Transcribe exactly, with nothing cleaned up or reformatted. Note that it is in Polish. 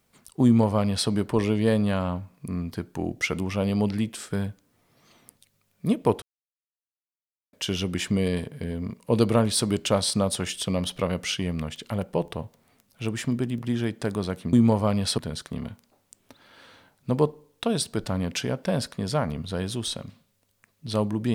ujmowanie sobie pożywienia, typu przedłużanie modlitwy. Nie po to, czy żebyśmy odebrali sobie czas na coś, co nam sprawia przyjemność, ale po to, żebyśmy byli bliżej tego, za kim ujmowanie sobie tęsknimy. No bo to jest pytanie, czy ja tęsknię za Nim, za Jezusem, za oblubieniem.